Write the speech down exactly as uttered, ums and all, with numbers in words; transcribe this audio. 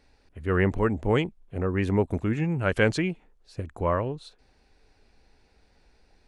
"A very important point, and a reasonable conclusion, I fancy," said Quarles.